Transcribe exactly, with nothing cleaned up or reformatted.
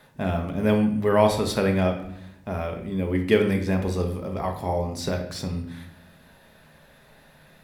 Um, and then we're also setting up, uh, you know, we've given the examples of, of alcohol and sex, and